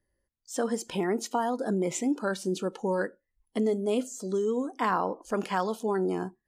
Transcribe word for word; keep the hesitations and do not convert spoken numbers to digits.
So his parents filed a missing persons report, and then they flew out from California